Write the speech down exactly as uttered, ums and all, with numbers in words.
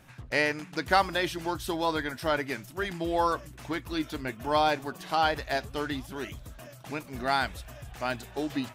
And the combination works so well, they're going to try it again. Three more quickly to McBride. We're tied at thirty-three. Quentin Grimes finds Obi